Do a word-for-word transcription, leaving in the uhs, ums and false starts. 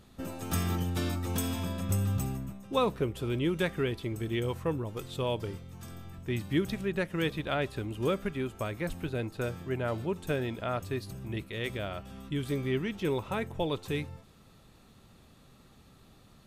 Welcome to the new decorating video from Robert Sorby. These beautifully decorated items were produced by guest presenter, renowned wood turning artist Nick Agard, using the original high quality